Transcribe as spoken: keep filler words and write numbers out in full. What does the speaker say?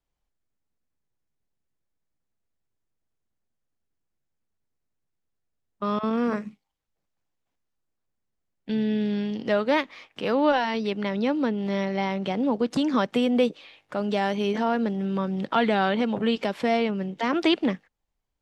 Ờ. Ừm, được á, kiểu à, dịp nào nhớ mình à, làm rảnh một cái chuyến hội tiên đi. Còn giờ thì thôi mình mình order thêm một ly cà phê rồi mình tám tiếp nè.